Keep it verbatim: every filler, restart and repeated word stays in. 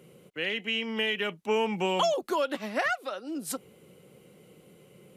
Baby made a boom boom. Oh, good heavens!